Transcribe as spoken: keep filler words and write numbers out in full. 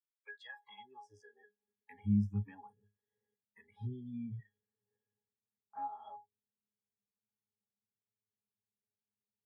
but Jeff Daniels is in it, and he's the villain, and he, uh,